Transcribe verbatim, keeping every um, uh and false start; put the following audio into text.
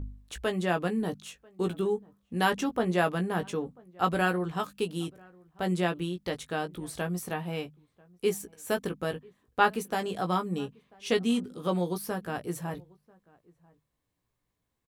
पंजाबन नच उर्दू नाचो पंजाबन नाचो अबरारुल हक़ के गीत पंजाबी टच का दूसरा मिसरा है। इस सत्र पर पाकिस्तानी अवाम ने शदीद ग़म व ग़ुस्सा का इज़हार